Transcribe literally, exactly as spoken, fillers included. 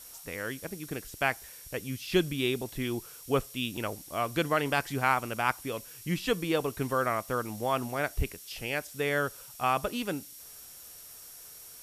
there. I think you can expect that you should be able to, with the, you know, uh, good running backs you have in the backfield, you should be able to convert on a third and one. Why not take a chance there? Uh, but even